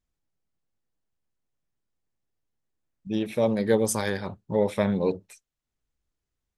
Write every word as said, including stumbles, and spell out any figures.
دي فعلا إجابة صحيحة، هو فعلا القط.